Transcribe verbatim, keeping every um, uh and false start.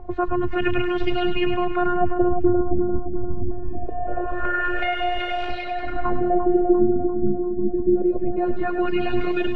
Usa conocer el pronóstico del tiempo para la... Oficial Jaguar y Land Rover.